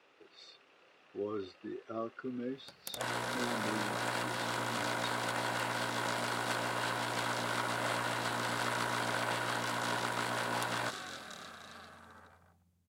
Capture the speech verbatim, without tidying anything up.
Was the alchemist's